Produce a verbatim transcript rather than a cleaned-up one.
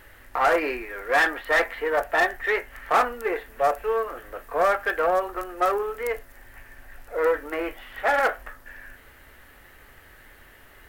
I ramsacks in the pantry, found this bottle, and the cork had all gone mouldy, or it made syrup.